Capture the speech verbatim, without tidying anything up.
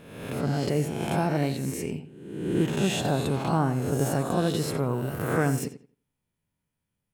from her days at the travel agency, who'd pushed her to apply for the psychologist role at the forensic